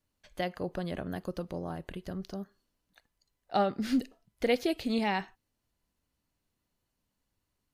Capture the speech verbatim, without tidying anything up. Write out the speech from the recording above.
Tak úplne rovnako to bolo aj pri tomto. Um, tretia kniha